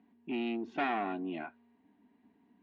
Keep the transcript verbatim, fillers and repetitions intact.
insania